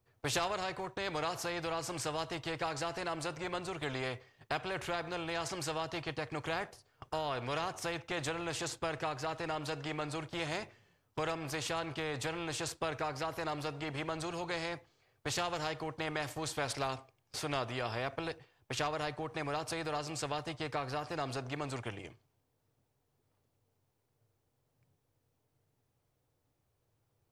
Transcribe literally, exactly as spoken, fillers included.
Peshawar high court ने मुराद सईद और आसम सवाती के कागजात नामजदगी मंजूर कर लिए। एपलेट ट्राइब्यूनल ने आसम सवाती के टेक्नोक्रेट और मुराद सईद के जनरल नशिस्त पर कागजात नामजदगी मंजूर किए हैं। खुरम ज़ीशान के जनरल नशिस्त पर कागजात नामजदगी भी मंजूर हो गए हैं। पेशावर हाईकोर्ट ने महफूज फैसला सुना दिया है। पेशावर हाईकोर्ट ने मुराद सईद और आसम सवाती के कागजात नामजदगी मंजूर कर लिए।